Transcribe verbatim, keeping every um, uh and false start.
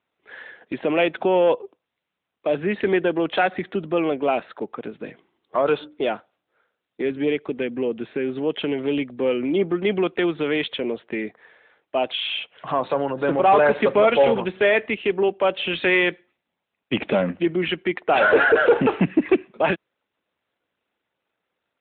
In sem le tako, pa zdi se mi, da je bilo včasih tudi bolj na glas, kot je zdaj. A res? Ja. Jaz bi rekel, da je bilo, da se je ozvočenje veliko bolj, ni, ni bilo te ozaveščenosti. Pač, Aha, samo na demo prav, ko si prišel v desetih, je bilo pač že peak time. Je bil že peak time.